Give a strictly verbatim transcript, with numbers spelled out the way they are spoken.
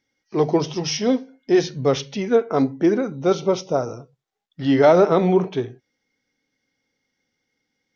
La construcció és bastida amb pedra desbastada, lligada amb morter.